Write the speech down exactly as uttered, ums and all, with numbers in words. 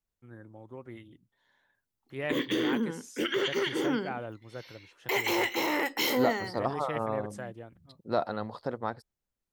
ان الموضوع بي... بيع- بينعكس بشكل سلبي على المذاكرة مش بشكل إيجابي. لا، ولا انت ايه اللي بصراحة. شايف ان هي بتساعد يعني اه لا، انا مختلف معاك.